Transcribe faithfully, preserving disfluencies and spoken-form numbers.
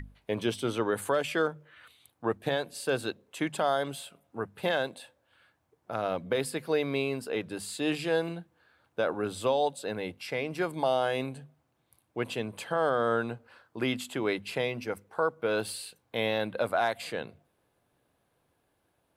And just as a refresher, repent says it two times. Repent uh, basically means a decision that results in a change of mind, which in turn leads to a change of purpose and of action.